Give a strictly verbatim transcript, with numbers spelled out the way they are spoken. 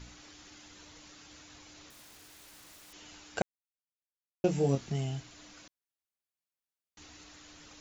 Животные.